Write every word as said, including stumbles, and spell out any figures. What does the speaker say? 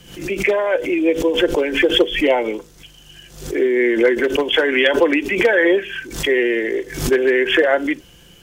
política y de consecuencia social. Eh, la irresponsabilidad política es que desde ese ámbito